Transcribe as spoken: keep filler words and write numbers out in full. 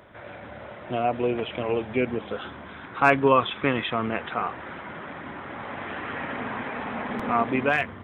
Now I believe it's going to look good with the high gloss finish on that top. I'll be back.